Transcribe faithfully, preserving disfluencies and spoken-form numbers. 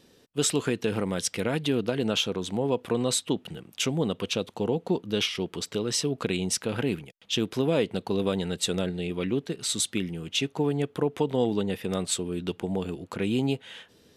Ви слухаєте Громадське радіо, далі наша розмова про наступне. Чому на початку року дещо опустилася українська гривня? Чи впливають на коливання національної валюти суспільні очікування про поновлення фінансової допомоги Україні